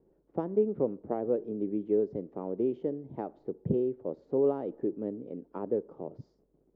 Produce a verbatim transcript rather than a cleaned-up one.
Funding from private individuals and foundations helps to pay for solar equipment and other costs.